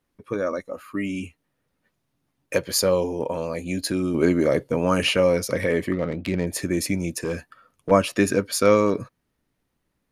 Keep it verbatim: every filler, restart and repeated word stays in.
put out like a free episode on like YouTube. It'd be like the one show. It's like, hey, if you're gonna get into this, you need to watch this episode.